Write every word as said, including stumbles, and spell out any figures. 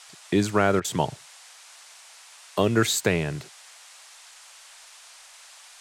is rather small. Understand